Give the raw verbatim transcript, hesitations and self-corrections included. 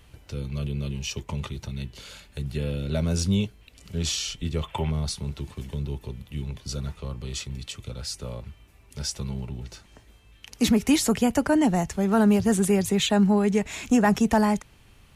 nagyon-nagyon sok, konkrétan egy, egy lemeznyi, és így akkor már azt mondtuk, hogy gondolkodjunk zenekarba, és indítsuk el ezt a, ezt a No Rule-t. És még ti is szokjátok a nevet? Vagy valamiért ez az érzésem, hogy nyilván kitalált